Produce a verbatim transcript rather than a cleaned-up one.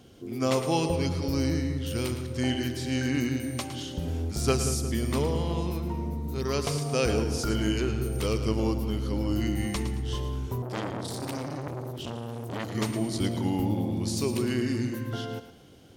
На водных лыжах ты летишь, за спиной растаял след от водных лыж. Ты слышь, их музыку слышь,